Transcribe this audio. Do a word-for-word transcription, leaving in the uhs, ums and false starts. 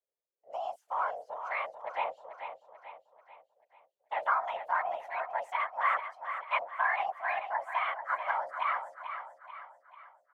these forms of transportation. There's only thirty-three percent left, and thirty-three percent of those deaths